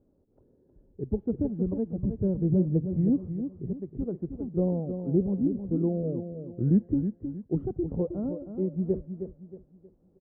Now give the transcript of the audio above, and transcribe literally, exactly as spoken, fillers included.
Et pour ce faire, j'aimerais qu'on puisse faire déjà une lecture. Et cette lecture, elle se trouve dans l'Évangile selon Luc, au chapitre un et du verset